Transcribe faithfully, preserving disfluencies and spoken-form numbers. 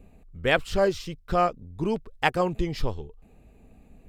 ব্যবসায় শিক্ষা group accounting সহ